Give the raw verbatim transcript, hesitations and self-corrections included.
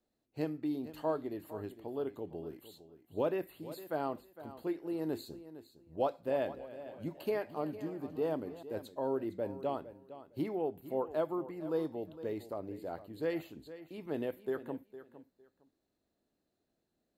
him being targeted for his political beliefs. What if he's found completely innocent? What then? You can't undo the damage that's already been done. He will forever be labeled based on these accusations, even if they're com-